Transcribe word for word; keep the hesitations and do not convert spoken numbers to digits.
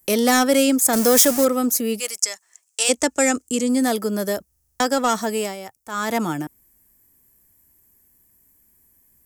എല്ലാവരെയും സന്തോഷപൂർവ്വം സ്വീകരിച്ച് ഏത്തപ്പഴം ഇരിഞ്ഞു നൽകുന്നത് പതാകവാഹകയായ താരമാണ്.